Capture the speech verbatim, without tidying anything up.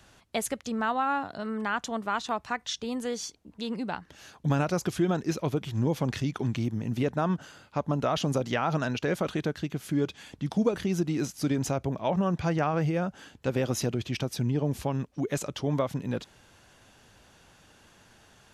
Es gibt die Mauer, NATO und Warschauer Pakt stehen sich gegenüber. Und man hat das Gefühl, man ist auch wirklich nur von Krieg umgeben. In Vietnam hat man da schon seit Jahren einen Stellvertreterkrieg geführt. Die Kuba-Krise, die ist zu dem Zeitpunkt auch noch ein paar Jahre her. Da wäre es ja durch die Stationierung von U S-Atomwaffen in der